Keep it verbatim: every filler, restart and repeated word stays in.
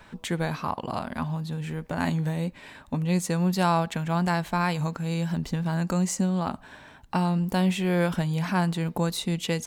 制备好了，然后就是本来以为我们这个节目就要整装待发，以后可以很频繁的更新了，嗯，但是很遗憾，就是过去这